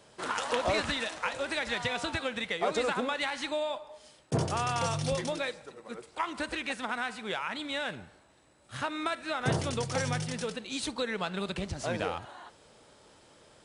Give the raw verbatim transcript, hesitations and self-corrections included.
어떻게 해서 이래? 아, 어떻게 하시냐? 제가 선택을 드릴게요. 아, 여기서 그... 한마디 하시고, 아, 뭐, 뭔가 꽝 터뜨릴 게 있으면 하나 하시고요. 아니면 한마디도 안 하시고 녹화를 마치면서 어떤 이슈거리를 만드는 것도 괜찮습니다. 아니죠.